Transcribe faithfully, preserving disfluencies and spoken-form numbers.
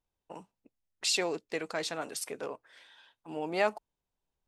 うん、串を売ってる会社なんですけど、もう都